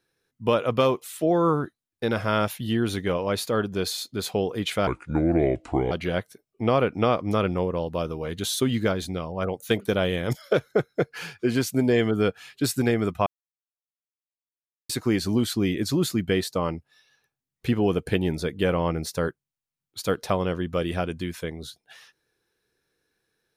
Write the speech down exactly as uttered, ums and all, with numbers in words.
But about four and a half years ago, I started this this whole H V A C know-it-all project. Not a not not a know-it-all, by the way. Just so you guys know, I don't think that I am. It's just the name of the just the name of the podcast. Basically, it's loosely it's loosely based on people with opinions that get on and start start telling everybody how to do things.